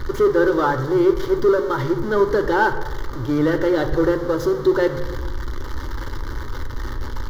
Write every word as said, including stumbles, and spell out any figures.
चे दर वाढलेत हे तुला माहित नव्हतं का? गेल्या काही आठवड्यांपासून तू काय